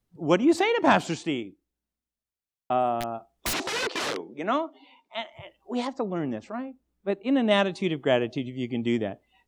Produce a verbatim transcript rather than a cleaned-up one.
what do you say to Pastor Steve? Uh, thank you, you know? And, and we have to learn this, right? But in an attitude of gratitude, if you can do that.